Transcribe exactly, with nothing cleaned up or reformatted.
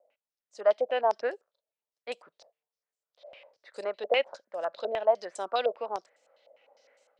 Cela t'étonne un peu? Écoute, tu connais peut-être dans la première lettre de saint Paul aux Corinthiens.